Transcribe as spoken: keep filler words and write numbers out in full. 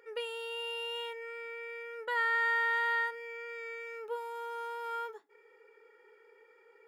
Bin ban boob.